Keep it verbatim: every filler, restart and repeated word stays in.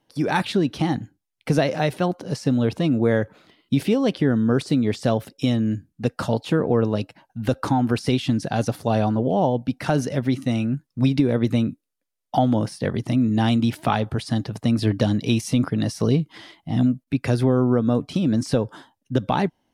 you actually can. Because I, I felt a similar thing where you feel like you're immersing yourself in the culture or like the conversations as a fly on the wall, because everything, we do everything, almost everything, ninety-five percent of things are done asynchronously, and because we're a remote team. And so the byproduct